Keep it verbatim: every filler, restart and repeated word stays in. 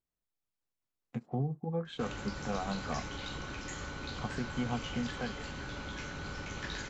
え、考古学者って言ったらなんか、化石発見したりとか。